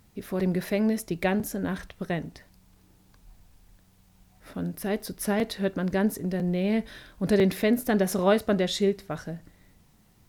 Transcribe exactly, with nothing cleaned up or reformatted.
die vor dem Gefängnis die ganze Nacht brennt. Von Zeit zu Zeit hört man ganz in der Nähe unter den Fenstern das Räuspern der Schildwache.